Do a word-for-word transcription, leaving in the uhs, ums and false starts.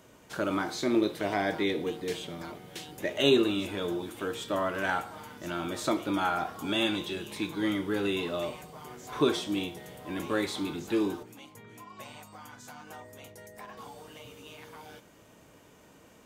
Cut them out similar to how I did with this, uh, the alien here when we first started out. And um, it's something my manager, T Green, really uh, pushed me and embraced me to do.